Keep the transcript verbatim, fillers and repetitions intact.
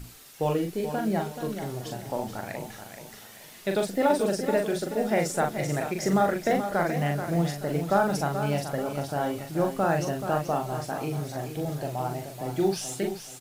politiikan ja tutkimuksen konkareita. Ja tuossa tilaisuudessa pidetyissä puheissa esimerkiksi Mauri Pekkarinen muisteli kansanmiestä, joka sai jokaisen tapaamansa ihmisen tuntemaan, että Jussi